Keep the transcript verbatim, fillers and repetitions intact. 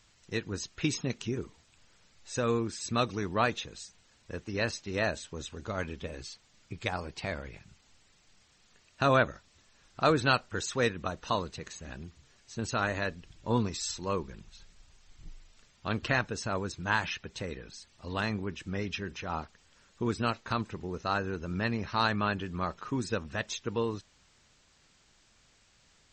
It was Peacenik U, so smugly righteous that the S D S was regarded as egalitarian. However, I was not persuaded by politics then, since I had only slogans. On campus I was mashed potatoes, a language major jock who was not comfortable with either the many high-minded Marcuse vegetables